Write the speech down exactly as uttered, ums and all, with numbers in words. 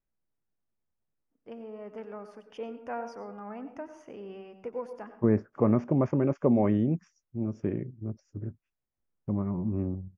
eh, de los ochentas o noventas, eh, ¿te gusta? Pues conozco más o menos como Inks, no sé, no sé, como, mm,